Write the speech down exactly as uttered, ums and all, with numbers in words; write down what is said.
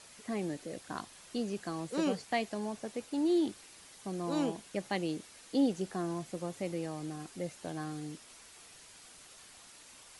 タイムというかいい時間を過ごしたいと思った時に、うん、その、うん、やっぱりいい時間を過ごせるようなレストラン